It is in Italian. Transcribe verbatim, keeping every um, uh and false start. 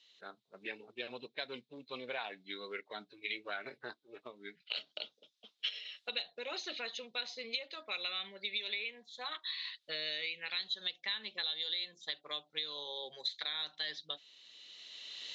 Abbiamo, abbiamo toccato il punto nevralgico per quanto mi riguarda. Vabbè, però se faccio un passo indietro, parlavamo di violenza, eh, in Arancia Meccanica la violenza è proprio mostrata e sbattuta